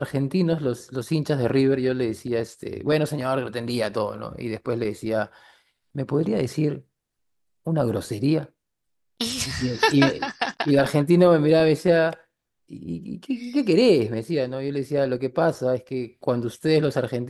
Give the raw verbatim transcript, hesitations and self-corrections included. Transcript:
argentinos, los, los hinchas de River, yo le decía, este, bueno, señor, lo entendía todo, ¿no? Y después le decía, ¿me podría decir una grosería? Y, y- y el argentino me miraba y me decía, ¿y, y qué, qué querés? Me decía, ¿no? Yo le decía, lo que pasa es que cuando ustedes los argentinos